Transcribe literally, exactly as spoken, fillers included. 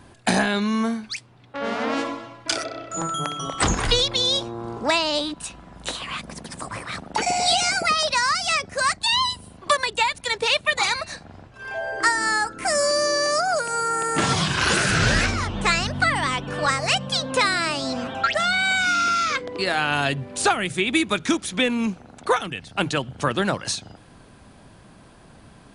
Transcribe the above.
Um... Phoebe! Wait! You ate all your cookies? But my dad's gonna pay for them! Oh, cool! Time for our quality time! Ah! Yeah, sorry, Phoebe, but Coop's been grounded until further notice.